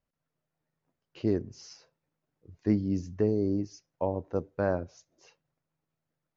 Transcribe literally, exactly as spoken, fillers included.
Kids these days are the best.